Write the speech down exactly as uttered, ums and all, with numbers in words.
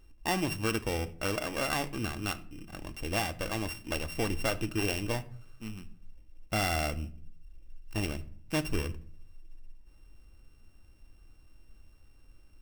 almost vertical, or, or no, not, I won't say that, but almost like a forty-five degree angle. Mm-hmm. Um, anyway, that's weird.